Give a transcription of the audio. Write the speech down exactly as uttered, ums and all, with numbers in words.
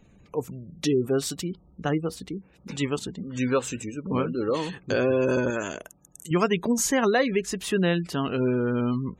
of Diversity. Diversity Diversity Diversity, c'est pas mal de là. Hein. Euh, il y aura des concerts live exceptionnels. Tiens, euh,